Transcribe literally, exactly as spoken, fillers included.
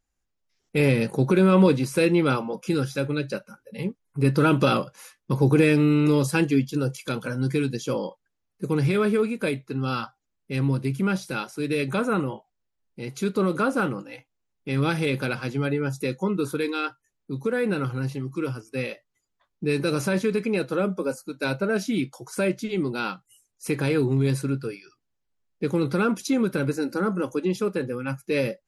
えー、国連はもう実際にはもう機能しなくなっちゃったんでね。で、トランプは、まあ、国連のさんじゅういちの機関から抜けるでしょう。で、この平和評議会っていうのは、えー、もうできました。それでガザの、えー、中東のガザのね、えー、和平から始まりまして、今度それがウクライナの話にも来るはずで、で、だから最終的にはトランプが作った新しい国際チームが世界を運営するという。で、このトランプチームってのは別にトランプの個人商店ではなくて、